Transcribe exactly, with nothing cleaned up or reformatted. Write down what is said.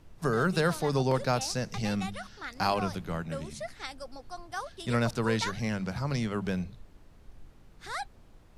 Therefore, the Lord God sent him out of the Garden of Eden. You don't have to raise your hand, but how many of you have ever been